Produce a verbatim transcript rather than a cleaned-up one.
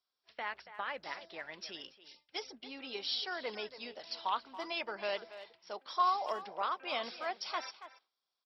Fax buyback guarantee. This beauty is sure to make you the talk of the neighborhood, so call or drop in for a test.